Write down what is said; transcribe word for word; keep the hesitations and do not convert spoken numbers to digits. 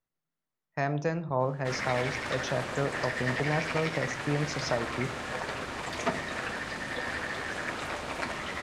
Hampden Hall has housed a chapter of International Thespian Society.